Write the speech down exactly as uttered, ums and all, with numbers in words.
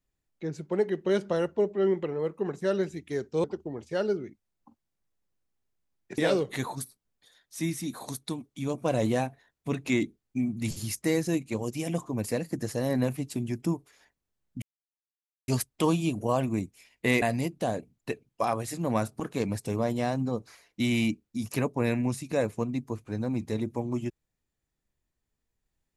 Que se supone que puedes pagar por premium para no ver comerciales y que todo te comerciales, güey. Que justo, sí, sí, justo iba para allá porque dijiste eso de que odias los comerciales que te salen en Netflix o en YouTube. Yo estoy igual, güey. Eh, la neta, te- a veces nomás porque me estoy bañando y, y quiero poner música de fondo y pues prendo mi tele y pongo